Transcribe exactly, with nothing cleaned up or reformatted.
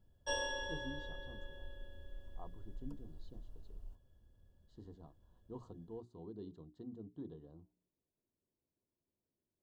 这是你想象出来的，而不是真正的现实的结果。事实上，有很多所谓的一种真正对的人，